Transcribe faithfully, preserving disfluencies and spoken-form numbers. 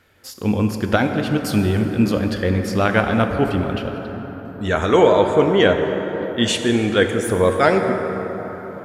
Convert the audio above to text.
um uns gedanklich mitzunehmen in so ein Trainingslager einer Profimannschaft. Ja, hallo, auch von mir. Ich bin der Christopher Frank.